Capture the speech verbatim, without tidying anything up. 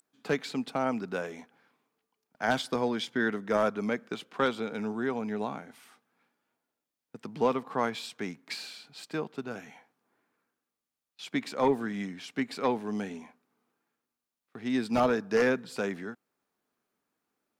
Take some time today. Ask the Holy Spirit of God to make this present and real in your life. That the blood of Christ speaks still today. Speaks over you, speaks over me. For he is not a dead Savior.